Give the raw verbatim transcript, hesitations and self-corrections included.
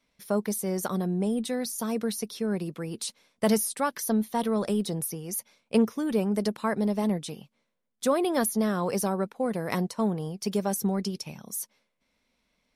focuses on a major cybersecurity breach that has struck some federal agencies, including the Department of Energy. Joining us now is our reporter, Antoni, to give us more details.